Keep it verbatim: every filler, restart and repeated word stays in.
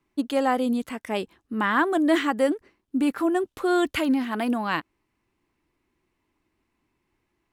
गेलारिनि थाखाय मा मोन्नो हादों बेखौ नों फोथायनो हानाय नङा!